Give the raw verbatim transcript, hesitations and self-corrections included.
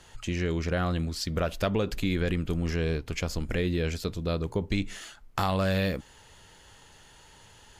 čiže už reálne musí brať tabletky, verím tomu, že to časom prejde a že sa to dá dokopy, ale